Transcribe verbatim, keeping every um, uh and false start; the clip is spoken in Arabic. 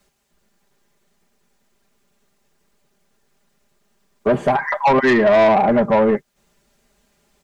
بس حاجة قوية، اه حاجة قوية.